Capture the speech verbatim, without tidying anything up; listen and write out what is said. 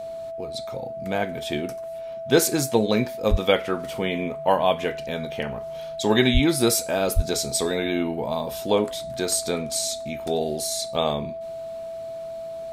what is it called? Magnitude. This is the length of the vector between our object and the camera. So we're going to use this as the distance. So we're going to do uh, float distance equals um,